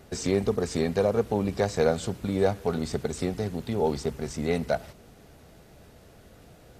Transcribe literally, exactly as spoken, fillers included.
presidente o presidente de la República serán suplidas por el vicepresidente ejecutivo o vicepresidenta.